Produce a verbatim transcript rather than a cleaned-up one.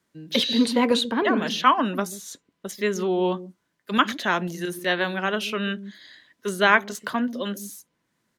Ich bin Und sehr ja, mal gespannt. schauen, was was wir so gemacht haben dieses Jahr. Wir haben gerade schon gesagt, es kommt uns